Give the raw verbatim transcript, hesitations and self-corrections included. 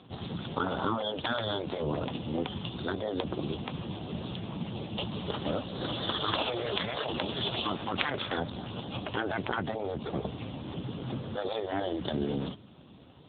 potential and that nothing will do. That is very inconvenient.